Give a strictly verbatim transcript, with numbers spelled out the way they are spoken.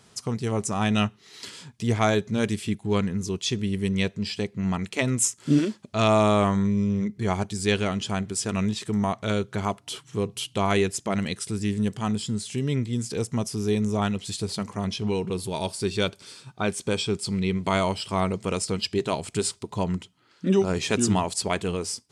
Es kommt jeweils eine, die halt, ne, die Figuren in so Chibi-Vignetten stecken, man kennt's. Mhm. Ähm, ja, hat die Serie anscheinend bisher noch nicht gema- äh, gehabt, wird da jetzt bei einem exklusiven japanischen Streaming-Dienst erstmal zu sehen sein, ob sich das dann Crunchyroll oder so auch sichert, als Special zum Nebenbei ausstrahlen, ob wir das dann später auf Disc bekommt. Jo, äh, ich schätze jo. mal auf Zweiteres.